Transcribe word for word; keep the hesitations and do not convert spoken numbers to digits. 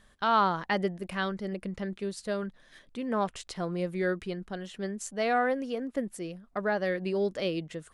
Ah, added the Count in a contemptuous tone, do not tell me of European punishments. They are in the infancy, or rather the old age, of